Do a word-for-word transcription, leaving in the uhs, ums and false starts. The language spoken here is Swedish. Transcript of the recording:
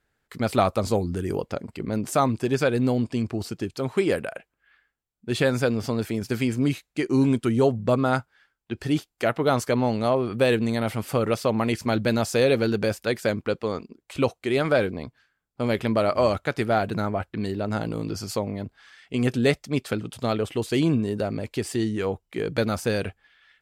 med Zlatans ålder i åtanke. Men samtidigt så är det någonting positivt som sker där. Det känns ändå som det finns. Det finns mycket ungt att jobba med. Du prickar på ganska många av värvningarna från förra sommaren. Ismail Benazer är väl det bästa exemplet på en klockren värvning. Som verkligen bara ökat i värde när han varit i Milan här nu under säsongen. Inget lätt mittfält för Tonali att slå sig in i där med Kessie och Benazer.